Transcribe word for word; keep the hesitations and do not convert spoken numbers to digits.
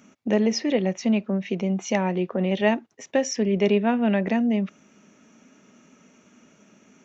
Dalle sue relazioni confidenziali con il re spesso gli derivava una grande influenza